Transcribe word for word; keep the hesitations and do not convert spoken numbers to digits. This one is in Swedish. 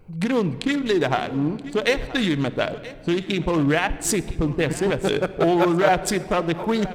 grundkul i det här. Mm. Så efter gymmet där så gick jag in på ratsit punkt se och Ratsit hade skit